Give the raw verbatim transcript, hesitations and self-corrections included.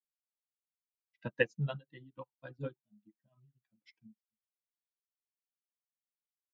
Stattdessen landet er jedoch bei Söldnern, die für Amerika bestimmt sind.